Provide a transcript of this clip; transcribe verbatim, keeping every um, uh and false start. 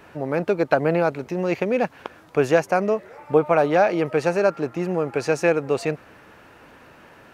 Un momento que también iba a atletismo, dije, mira, pues ya estando, voy para allá y empecé a hacer atletismo, empecé a hacer doscientos.